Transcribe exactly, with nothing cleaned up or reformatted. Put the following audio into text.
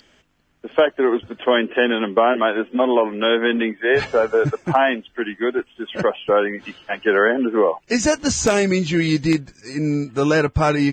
the fact that it was between tendon and bone, mate, there's not a lot of nerve endings there, so the, the pain's pretty good. It's just frustrating that you can't get around as well. Is that the same injury you did in the latter part of your